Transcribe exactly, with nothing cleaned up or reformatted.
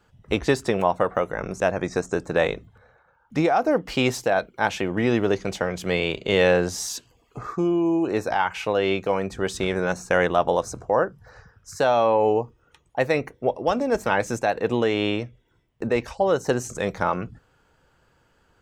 existing welfare programs that have existed to date. The other piece that actually really, really concerns me is who is actually going to receive the necessary level of support. So I think w- one thing that's nice is that Italy, they call it citizens' income.